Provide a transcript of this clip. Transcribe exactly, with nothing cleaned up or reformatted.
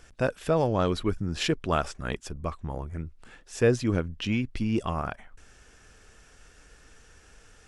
"That fellow I was with in the ship last night," said Buck Mulligan, "says you have G P I.